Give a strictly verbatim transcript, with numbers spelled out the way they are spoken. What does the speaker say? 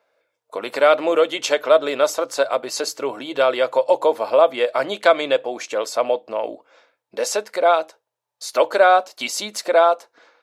Kolikrát mu rodiče kladli na srdce, aby sestru hlídal jako oko v hlavě a nikam ji nepouštěl samotnou. Desetkrát? Stokrát? Tisíckrát?